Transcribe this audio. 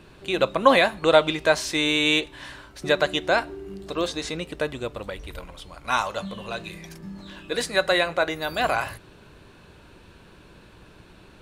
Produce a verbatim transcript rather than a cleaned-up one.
Oke, udah penuh ya durabilitas si senjata kita. Terus di sini kita juga perbaiki teman-teman semua. Nah, udah penuh lagi. Jadi senjata yang tadinya merah